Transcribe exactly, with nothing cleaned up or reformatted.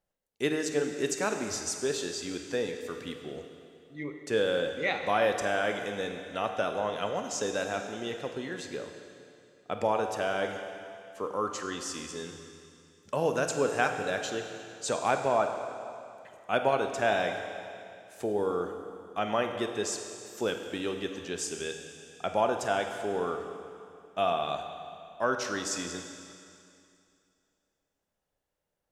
It is gonna. It's got to be suspicious, you would think, for people you, to yeah. buy a tag and then not that long. I want to say that happened to me a couple years ago. I bought a tag for archery season. Oh, that's what happened actually. So I bought, I bought a tag for. I might get this flipped, but you'll get the gist of it. I bought a tag for uh, archery season.